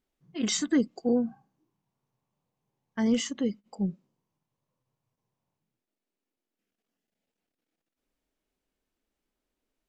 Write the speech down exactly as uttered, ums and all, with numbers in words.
일 수도 있고, 아닐 수도 있고.